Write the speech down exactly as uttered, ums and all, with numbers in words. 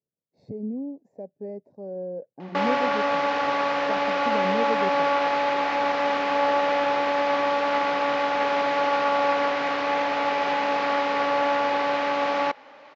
Chez nous, ça peut être euh, un mauvais départ. Faire partie d'un mauvais départ.